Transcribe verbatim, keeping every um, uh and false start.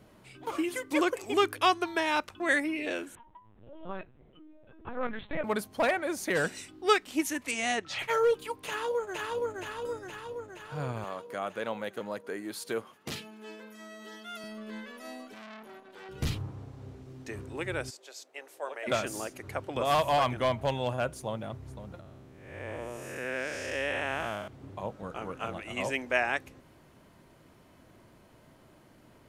He's look look on the map where he is. What? I don't understand what his plan is here. Look, he's at the edge. Harold, you coward! Coward! Coward! Coward! Oh God, they don't make them like they used to. Dude, look at us just in formation like a couple of. Oh, oh I'm going, pulling a little head. Slowing down. Slowing down. Uh, oh, we're. I'm, we're I'm easing oh. back.